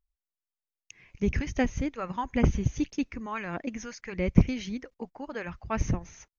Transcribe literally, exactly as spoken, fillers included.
Les crustacés doivent remplacer cycliquement leur exosquelette rigide au cours de leur croissance.